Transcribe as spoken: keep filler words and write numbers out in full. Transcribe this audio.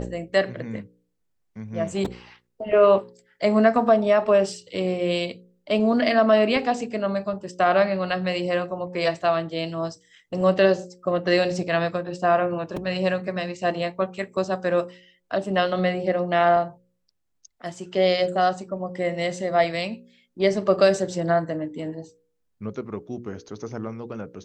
de intérprete Ujú, y ujú. así. Pero en una compañía, pues, eh, en, un, en la mayoría casi que no me contestaron, en unas me dijeron como que ya estaban llenos, en otras, como te digo, ni siquiera me contestaron, en otras me dijeron que me avisarían cualquier cosa, pero al final no me dijeron nada. Así que he estado así como que en ese vaivén y es un poco decepcionante, ¿me entiendes? No te preocupes, tú estás hablando con la persona